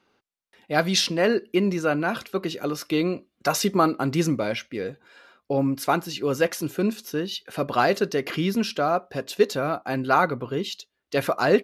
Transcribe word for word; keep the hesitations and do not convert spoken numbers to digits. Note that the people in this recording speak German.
Ja, wie schnell in dieser Nacht wirklich alles ging, das sieht man an diesem Beispiel. Um zwanzig Uhr sechsundfünfzig verbreitet der Krisenstab per Twitter einen Lagebericht, der für all